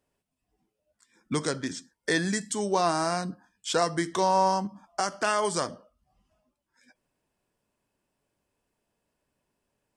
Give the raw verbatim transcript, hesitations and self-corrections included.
Look at this. A little one shall become a thousand.